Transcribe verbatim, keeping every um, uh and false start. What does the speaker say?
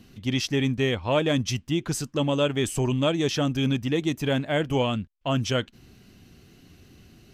Girişlerinde halen ciddi kısıtlamalar ve sorunlar yaşandığını dile getiren Erdoğan, ancak